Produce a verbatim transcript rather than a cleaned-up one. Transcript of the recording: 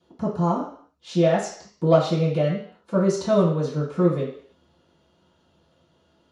"Papa?" she asked, blushing again, for his tone was reproving.